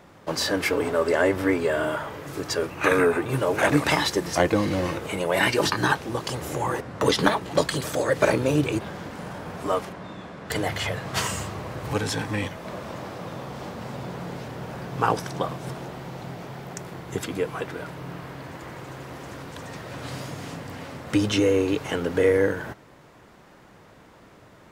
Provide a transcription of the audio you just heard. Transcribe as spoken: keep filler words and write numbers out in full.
On Central, you know, the Ivory, uh, it's a, you know, I haven't passed it. I don't know it. Anyway, I was not looking for it. I was not looking for it, but I made a love connection. What does that mean? Mouth love. If you get my drift. B J and the Bear.